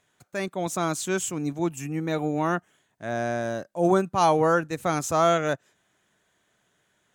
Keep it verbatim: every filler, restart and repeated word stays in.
certain consensus au niveau du numéro un. Euh, Owen Power, défenseur